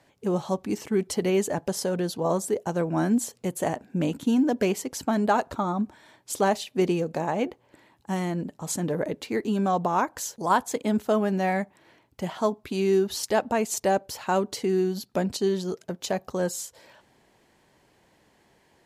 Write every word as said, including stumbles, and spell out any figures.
It will help you through today's episode as well as the other ones. It's at makingthebasicsfun.com slash video guide, and I'll send it right to your email box. Lots of info in there to help you, step-by-steps, how-tos, bunches of checklists.